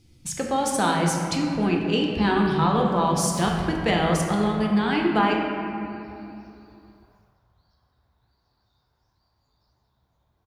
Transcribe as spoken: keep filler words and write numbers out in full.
Basketball size two point eight pound hollow ball stuffed with bells along a nine by